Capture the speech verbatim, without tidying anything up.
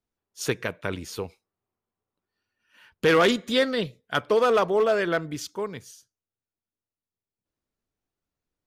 se catalizó. Pero ahí tiene a toda la bola de lambiscones.